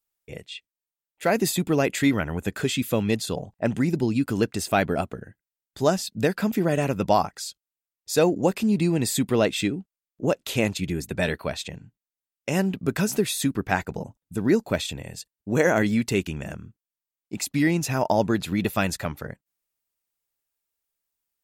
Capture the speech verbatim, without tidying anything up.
edge. Try the Superlight Tree Runner with a cushy foam midsole and breathable eucalyptus fiber upper. Plus, they're comfy right out of the box. So what can you do in a Superlight shoe? What can't you do is the better question. And because they're super packable, the real question is, where are you taking them? Experience how Allbirds redefines comfort.